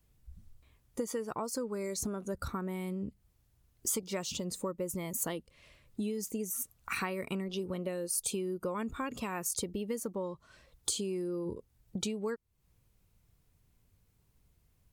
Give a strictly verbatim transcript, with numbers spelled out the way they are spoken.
This is also where some of the common suggestions for business, like use these higher energy windows to go on podcasts, to be visible, to do work.